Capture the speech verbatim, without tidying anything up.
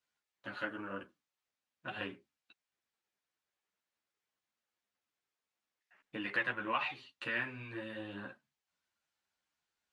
كان حاجة من قريب. أهي. اللي كتب الوحي كان آه،